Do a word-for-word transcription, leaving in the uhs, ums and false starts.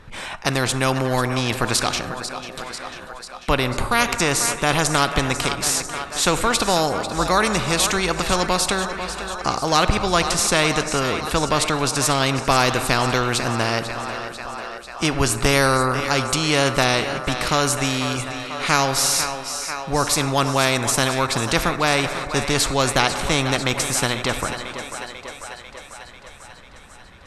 and there's no more need for discussion. But in practice, that has not been the case. So first of all, regarding the history of the filibuster, uh, a lot of people like to say that the filibuster was designed by the founders and that it was their idea that because the House works in one way and the Senate works in a different way, that this was that thing that makes the Senate different.